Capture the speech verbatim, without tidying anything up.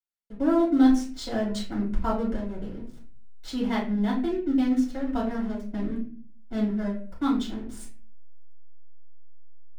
The world must judge from probabilities. She had nothing against her but her husband and her conscience.